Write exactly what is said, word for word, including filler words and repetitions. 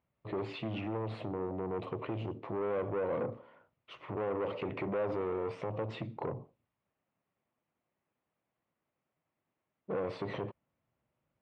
que si je lance mon, mon entreprise, je pourrais avoir, euh, je pourrais avoir quelques bases euh, sympathiques, quoi. Euh, secret